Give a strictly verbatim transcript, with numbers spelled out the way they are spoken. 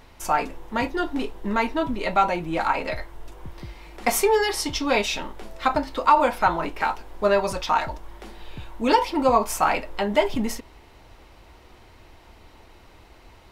side might not be, might not be a bad idea either. A similar situation happened to our family cat when I was a child. We let him go outside and then he disappeared.